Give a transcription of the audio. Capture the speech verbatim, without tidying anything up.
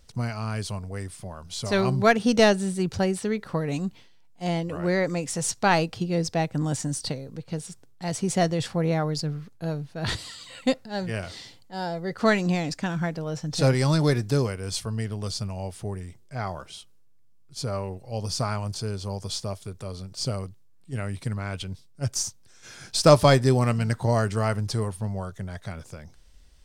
my eyes on waveforms. So, so what he does is he plays the recording, and right. where it makes a spike, he goes back and listens to, because as he said, there's forty hours of, of, uh, of yeah. uh, recording here, and it's kind of hard to listen to. So the only way to do it is for me to listen to all forty hours. So all the silences, all the stuff that doesn't. So, you know, you can imagine that's stuff I do when I'm in the car driving to or from work and that kind of thing.